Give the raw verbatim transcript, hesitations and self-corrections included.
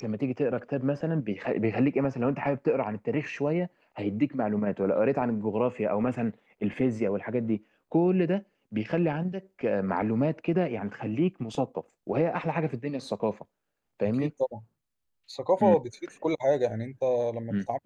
لما تيجي تقرا كتاب مثلا بيخ- بيخليك ايه، مثلا لو انت حابب تقرا عن التاريخ شويه هيديك معلومات، ولو قريت عن الجغرافيا او مثلا الفيزياء والحاجات دي، كل ده بيخلي عندك آه، معلومات كده يعني تخليك مثقف، وهي احلى حاجه في الدنيا الثقافه. اكيد فاهمني؟ طبعا. الثقافه امم. بتفيد في كل حاجه، يعني انت لما امم. بتتعامل